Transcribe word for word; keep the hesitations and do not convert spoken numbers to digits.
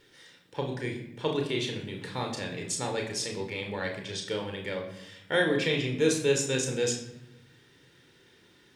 public, publication of new content. It's not like a single game where I could just go in and go, all right, we're changing this, this, this, and this.